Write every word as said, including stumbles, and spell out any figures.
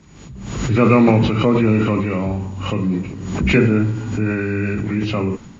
Wiadomo o co chodzi, chodzi o chodniki. Kiedy yy, ulica